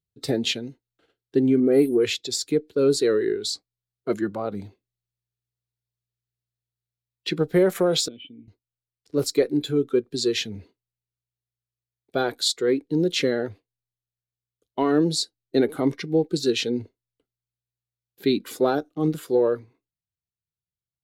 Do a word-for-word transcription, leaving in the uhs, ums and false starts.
attention, then you may wish to skip those areas of your body. To prepare for our session, let's get into a good position. Back straight in the chair, arms in a comfortable position, feet flat on the floor,